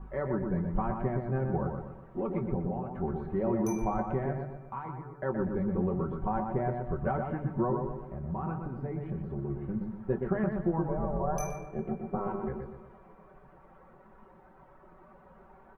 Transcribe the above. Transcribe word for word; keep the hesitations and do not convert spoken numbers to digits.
Everything Podcast Network. Looking to launch or scale your podcast? I Hear Everything delivers podcast production, growth, and monetization solutions that transform our lives into profits.